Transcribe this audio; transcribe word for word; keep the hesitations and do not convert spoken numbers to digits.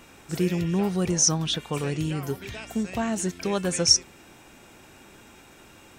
abrir um novo horizonte colorido com quase todas as